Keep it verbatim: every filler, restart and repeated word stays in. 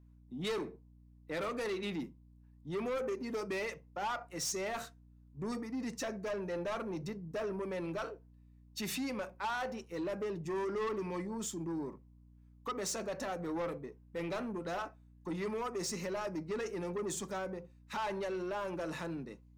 yeru e rogere ɗiɗi yimoɓe ɗiɗo ɓe bab e sheikh duuɓi ɗiɗi caggal nde darni diddal mumen ngal cifima aadi e label jololi mo Youssou Ndour ko ɓe sagataɓe worɓe ɓe ganduɗa ko yimoɓe sehelaɓe gila ina goni sukaɓe ha nyallagal hande